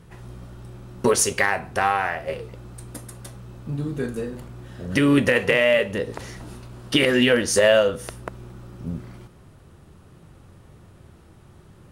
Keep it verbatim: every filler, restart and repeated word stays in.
Pussycat die. Do the dead. Do the dead. Kill yourself.